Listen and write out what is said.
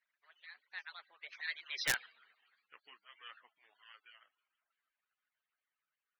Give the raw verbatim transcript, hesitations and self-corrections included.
ولا أعرف بحال النساء. يقول فما حكم هذا